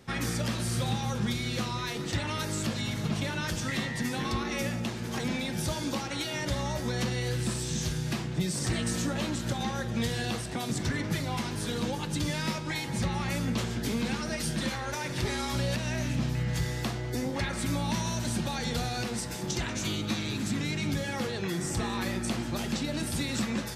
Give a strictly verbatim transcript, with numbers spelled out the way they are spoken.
I'm so sorry, I cannot sleep, cannot dream tonight. I need somebody and always this sick, strange darkness comes creeping on to haunting every time. Now they stared, I counted, watching all the spiders, judging things, eating their insides like indecision.